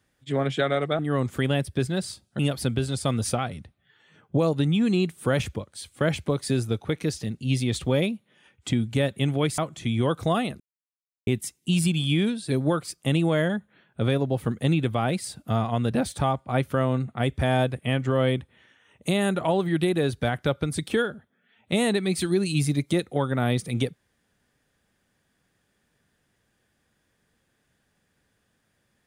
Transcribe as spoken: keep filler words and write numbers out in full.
Do you want to shout out about your own freelance business? Bringing up some business on the side? Well, then you need FreshBooks. FreshBooks is the quickest and easiest way to get invoice out to your client. It's easy to use. It works anywhere, available from any device uh, on the desktop, iPhone, iPad, Android, and all of your data is backed up and secure. And it makes it really easy to get organized and get